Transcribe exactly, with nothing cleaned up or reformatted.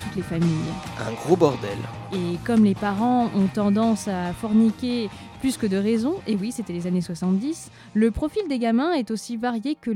toutes les familles. Un gros bordel. Et comme les parents ont tendance à forniquer plus que de raison, et oui, c'était les années soixante-dix, le profil des gamins est aussi varié que